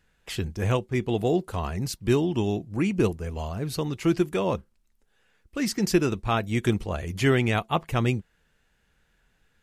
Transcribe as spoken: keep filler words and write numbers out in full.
to help people of all kinds build or rebuild their lives on the truth of God. Please consider the part you can play during our upcoming